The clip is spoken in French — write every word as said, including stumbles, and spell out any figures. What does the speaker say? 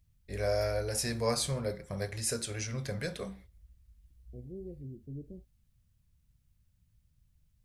Et la, la célébration, la, enfin, la glissade sur les genoux, t'aimes bien toi? En vrai, ouais, ça me- ça me tente.